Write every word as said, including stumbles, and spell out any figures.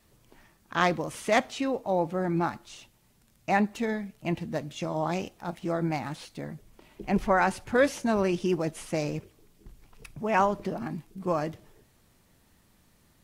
I will set you over much. Enter into the joy of your master. And for us personally, he would say, well done, good